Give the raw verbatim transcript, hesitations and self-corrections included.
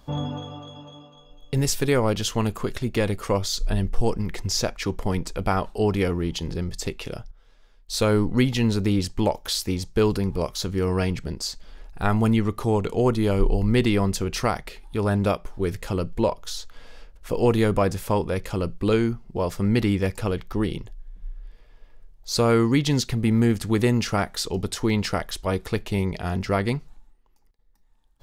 In this video I just want to quickly get across an important conceptual point about audio regions in particular. So regions are these blocks, these building blocks of your arrangements, and when you record audio or MIDI onto a track you'll end up with coloured blocks. For audio by default they're coloured blue, while for MIDI they're coloured green. So regions can be moved within tracks or between tracks by clicking and dragging.